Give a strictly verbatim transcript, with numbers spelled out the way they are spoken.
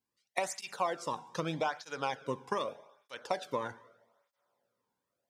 S D card slot coming back to the MacBook Pro, but Touch Bar.